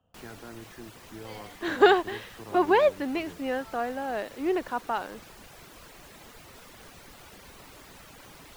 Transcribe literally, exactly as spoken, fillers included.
But where's the next nearest toilet? You in the car park?